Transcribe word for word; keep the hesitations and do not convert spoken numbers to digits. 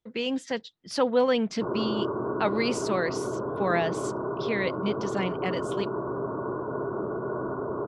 for being such so willing to be a resource for us here at Knit Design Edit Sleep.